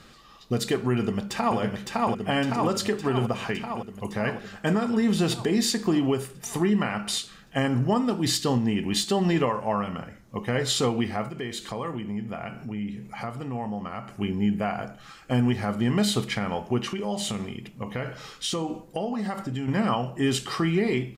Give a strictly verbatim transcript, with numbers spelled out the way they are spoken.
Let's get rid of the metallic, metallic and metallic, let's get rid of the height, okay? And that leaves us basically with three maps and one that we still need. We still need our R M A, okay? So we have the base color, we need that. We have the normal map, we need that. And we have the emissive channel, which we also need, okay? So all we have to do now is create